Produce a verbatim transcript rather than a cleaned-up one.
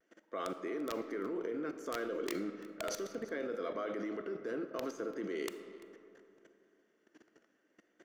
ප්‍රාන්තයේ නම් කිරුණු එන්නත් සායන වලින් AstraZeneca එන්නත ලබා ගැනීමට දැන් අවසර තිබේ.